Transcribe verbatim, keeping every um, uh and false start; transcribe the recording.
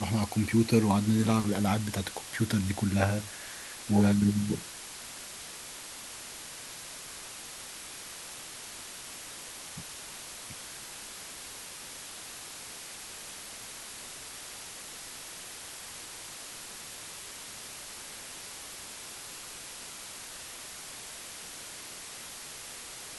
رحنا على الكمبيوتر وقعدنا نلعب الالعاب بتاعت الكمبيوتر دي كلها. و